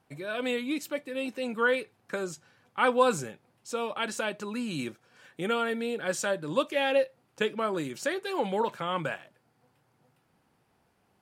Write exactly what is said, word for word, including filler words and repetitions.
I mean, are you expecting anything great? Because I wasn't. So I decided to leave. You know what I mean? I decided to look at it, take my leave. Same thing with Mortal Kombat.